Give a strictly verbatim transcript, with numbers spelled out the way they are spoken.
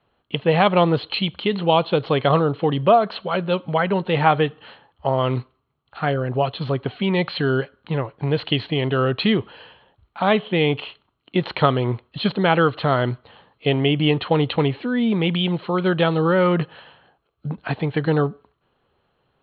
if they have it on this cheap kids watch that's like one hundred forty bucks, why the why don't they have it on higher end watches like the Fenix or, you know, in this case, the Enduro two? I think it's coming. It's just a matter of time. And maybe in twenty twenty-three, maybe even further down the road, I think they're going to